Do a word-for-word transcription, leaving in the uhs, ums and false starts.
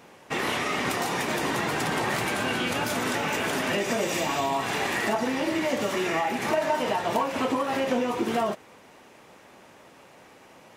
えっとですね、あのダブルエリミネートというのはいっかいかけてあのもう一度トーナメント表を組み直す。